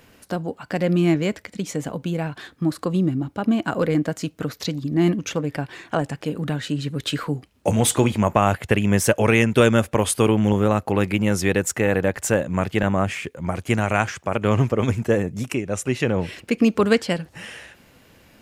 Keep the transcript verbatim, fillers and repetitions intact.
Ústavu Akademie věd, který se zaobírá mozkovými mapami a orientací v prostředí nejen u člověka, ale taky u dalších živočichů. O mozkových mapách, kterými se orientujeme v prostoru, mluvila kolegyně z vědecké redakce Martina Máš, Martina Ráš, pardon, promiňte, díky, naslyšenou. Pěkný podvečer.